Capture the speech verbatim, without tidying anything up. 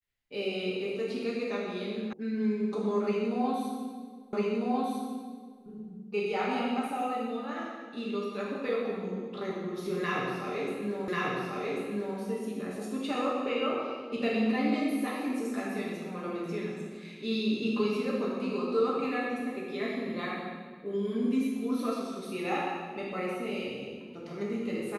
Eh, esta chica que también, mm, como ritmos ritmos que ya habían pasado de moda y los trajo, pero como revolucionados, ¿sabes? No, ¿sabes? No sé si la has escuchado, pero y también trae mensaje en sus canciones, como lo mencionas. Y, y coincido contigo, todo aquel artista que quiera generar un discurso a su sociedad me parece totalmente interesante.